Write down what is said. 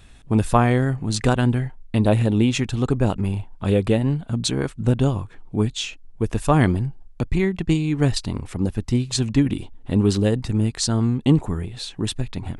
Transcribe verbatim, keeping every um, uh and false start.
When the fire was got under, and I had leisure to look about me, I again observed the dog, which, with the fireman, appeared to be resting from the fatigues of duty, and was led to make some inquiries respecting him.